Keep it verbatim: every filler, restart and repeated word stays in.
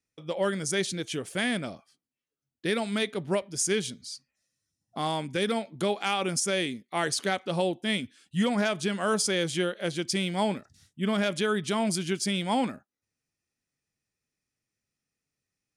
the organization that you're a fan of. They don't make abrupt decisions. Um, they don't go out and say, all right, scrap the whole thing. You don't have Jim Irsay as your, as your team owner. You don't have Jerry Jones as your team owner.